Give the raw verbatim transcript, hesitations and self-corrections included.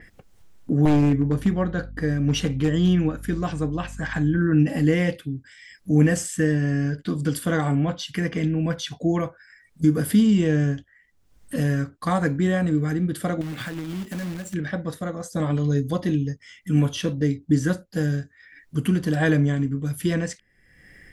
وبيبقى فيه برضك مشجعين واقفين لحظة بلحظة يحللوا النقلات و... وناس آه، تفضل تتفرج على الماتش كده كأنه ماتش كورة. بيبقى فيه آه، آه، قاعدة كبيرة يعني، بيبقوا قاعدين بيتفرجوا محللين. أنا من الناس اللي بحب أتفرج أصلا على لايفات ال- الماتشات دي بالذات، آه، بطولة العالم يعني بيبقى فيها ناس